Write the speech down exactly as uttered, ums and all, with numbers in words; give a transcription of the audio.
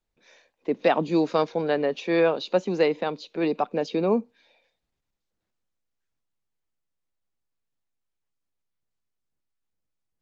T'es perdu au fin fond de la nature. Je sais pas si vous avez fait un petit peu les parcs nationaux.